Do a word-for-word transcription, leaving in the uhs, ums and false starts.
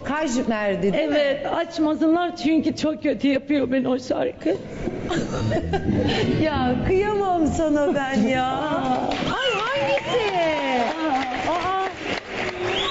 Kaç verdi değil Evet mi? Açmasınlar çünkü çok kötü yapıyor beni o şarkı. Ya kıyamam sana ben ya. Ay hangisi? Aa. Aa.